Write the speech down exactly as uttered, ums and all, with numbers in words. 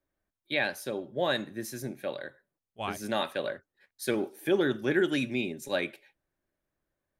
Yeah, so one, this isn't filler. Why? This is not filler. So filler literally means like